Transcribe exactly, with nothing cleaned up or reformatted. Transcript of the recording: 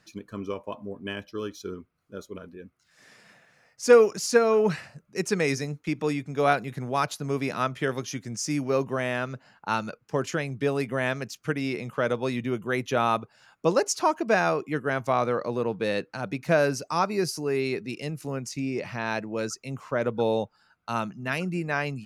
and it comes off a lot more naturally. So that's what I did. So, so it's amazing. People, you can go out and you can watch the movie on PureFlix. You can see Will Graham um, portraying Billy Graham. It's pretty incredible. You do a great job. But let's talk about your grandfather a little bit, uh, because obviously the influence he had was incredible. Um, ninety-nine